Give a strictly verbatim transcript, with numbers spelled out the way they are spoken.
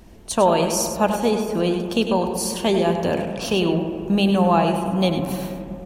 Toes, porthaethwy, cibots, rhaeadr, lliw, minoaidd, nymff.